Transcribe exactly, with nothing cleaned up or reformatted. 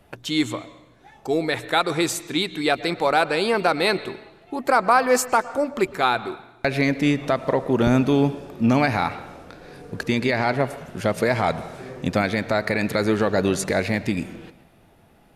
Ativa. Com o mercado restrito e a temporada em andamento, o trabalho está complicado. A gente está procurando não errar. O que tinha que errar já, já foi errado. Então a gente está querendo trazer os jogadores que a gente